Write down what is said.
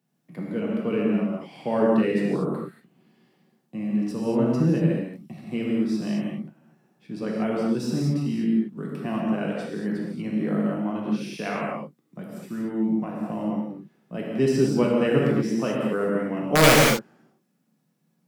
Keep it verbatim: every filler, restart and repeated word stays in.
Like I'm going to put in a hard day's work. And it's a little intimidating. And Haley was saying, she was like, I was listening to you recount that experience with E M D R, and I wanted to shout, like, through my phone, like, this is what therapy is like for everyone. Or